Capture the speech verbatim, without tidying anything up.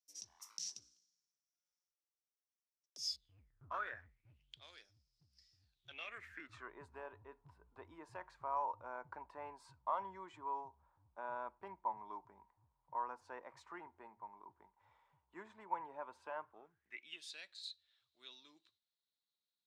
Oh yeah. Oh yeah. Another feature is that it the E S X file uh, contains unusual uh, ping pong looping, or let's say extreme ping pong looping. Usually when you have a sample, the E S X will loop